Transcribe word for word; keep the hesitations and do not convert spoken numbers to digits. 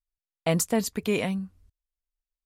Anstaltsbegæring